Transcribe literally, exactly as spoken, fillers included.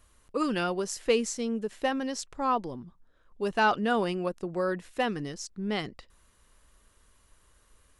Una was facing the feminist problem without knowing what the word feminist meant.